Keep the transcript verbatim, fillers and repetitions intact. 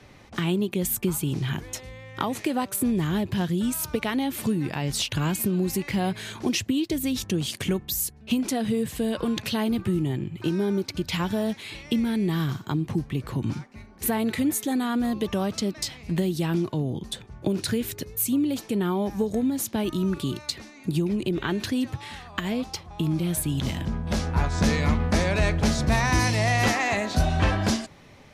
einiges gesehen hat. Aufgewachsen nahe Paris, begann er früh als Straßenmusiker und spielte sich durch Clubs, Hinterhöfe und kleine Bühnen, immer mit Gitarre, immer nah am Publikum. Sein Künstlername bedeutet The Young Old und trifft ziemlich genau, worum es bei ihm geht. Jung im Antrieb, alt in der Seele.